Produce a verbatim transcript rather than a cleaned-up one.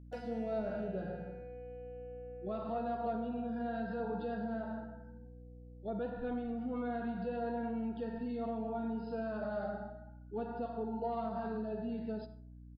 واحدة وخلق منها زوجها وبث منهما رجالا كثيرا ونساء واتقوا الله الذي تسألون